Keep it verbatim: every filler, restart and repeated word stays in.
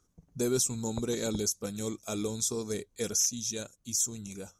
Debe su nombre al español Alonso de Ercilla y Zúñiga.